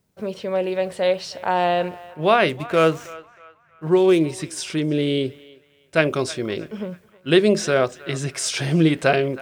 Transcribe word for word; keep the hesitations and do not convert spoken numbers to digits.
me through my leaving cert. Um, Why? Because rowing is extremely time-consuming. Mm-hmm. Leaving cert is extremely time